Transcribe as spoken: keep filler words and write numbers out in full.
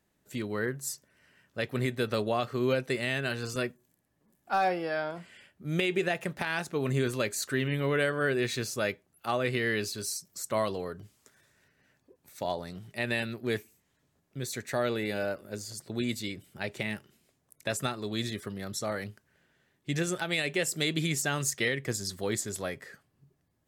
few words. Like when he did the wahoo at the end, I was just like, oh, uh, yeah. Maybe that can pass, but when he was like screaming or whatever, it's just like, all I hear is just Star-Lord falling. And then with Mister Charlie uh, as Luigi, I can't. That's not Luigi for me. I'm sorry. He doesn't, I mean, I guess maybe he sounds scared because his voice is like